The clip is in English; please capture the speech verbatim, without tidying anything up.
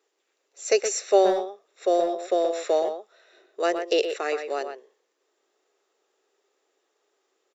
six four four four four one eight five one.